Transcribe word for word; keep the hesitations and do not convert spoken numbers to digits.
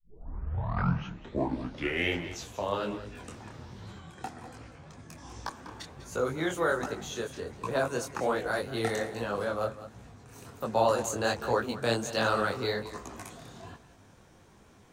Part of the game. It's fun. So here's where everything shifted. We have this point right here. You know, we have a, a ball hits the net court. He bends down right here.